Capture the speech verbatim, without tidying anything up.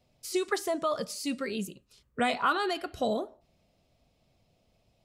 Super simple. It's super easy, right? I'm gonna make a poll.